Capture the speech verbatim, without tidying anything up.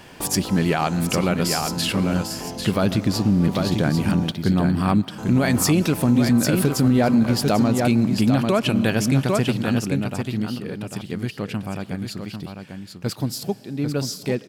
fünfzig Milliarden Dollar, das ist schon eine gewaltige Summe, die sie da in die Hand genommen haben. Nur ein Zehntel von diesen vierzehn Milliarden, die es damals ging, ging nach Deutschland. Der Rest ging tatsächlich in andere Länder. Das hat mich tatsächlich erwischt. Deutschland war da gar nicht so wichtig. Das Konstrukt, in dem das Geld